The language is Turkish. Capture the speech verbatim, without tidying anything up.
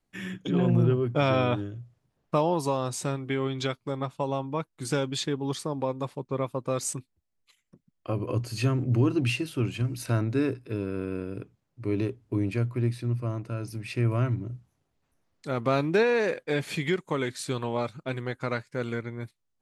Onlara Ee, bakacağım ya. tamam o zaman sen bir oyuncaklarına falan bak. Güzel bir şey bulursan bana da fotoğraf atarsın. Abi atacağım. Bu arada bir şey soracağım. Sende eee, böyle oyuncak koleksiyonu falan tarzı bir şey var mı? Ee, bende e, figür koleksiyonu var anime karakterlerinin.